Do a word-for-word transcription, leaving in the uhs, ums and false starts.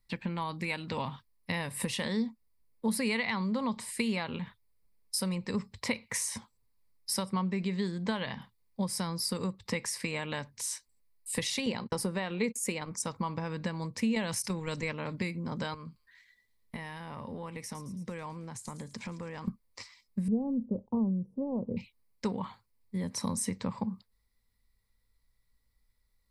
entreprenaddel då eh, för sig. Och så är det ändå något fel som inte upptäcks. Så att man bygger vidare och sen så upptäcks felet för sent. Alltså väldigt sent så att man behöver demontera stora delar av byggnaden eh, och liksom börja om nästan lite från början. Vem är ansvarig då i en sån situation?